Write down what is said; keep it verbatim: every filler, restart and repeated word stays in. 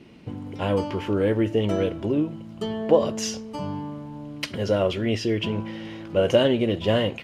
I would prefer everything red blue, but as I was researching, by the time you get a giant